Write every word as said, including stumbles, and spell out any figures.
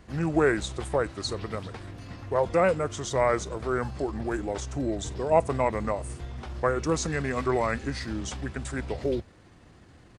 new ways to fight this epidemic. While diet and exercise are very important weight loss tools, they're often not enough. By addressing any underlying issues, we can treat the whole